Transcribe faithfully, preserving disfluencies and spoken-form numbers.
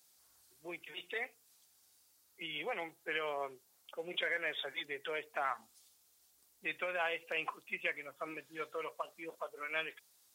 muy triste, y bueno, pero con muchas ganas de salir de toda esta de toda esta injusticia que nos han metido todos los partidos patronales